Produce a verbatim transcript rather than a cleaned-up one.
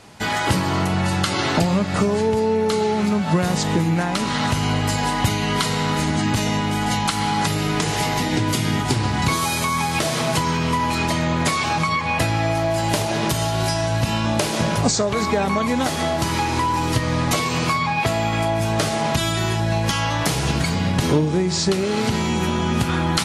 On a cold Nebraska night, I saw this guy Monday night. Oh, they say